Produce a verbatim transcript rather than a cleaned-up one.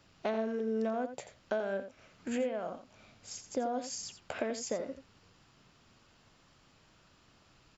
I'm not a real salesperson.